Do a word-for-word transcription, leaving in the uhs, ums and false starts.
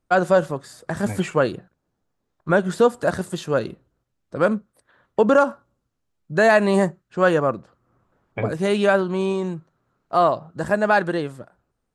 بعد فايرفوكس اخف ماشي. شويه. مايكروسوفت اخف شويه. تمام. اوبرا ده يعني ها شويه برضه. حلو. وبعد كده يجي بعده مين؟ اه دخلنا بقى على البريف بقى.